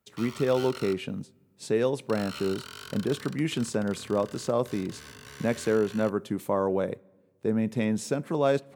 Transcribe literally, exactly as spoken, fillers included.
retail locations, sales branches, and distribution centers throughout the Southeast, NextEra is never too far away. They maintain centralized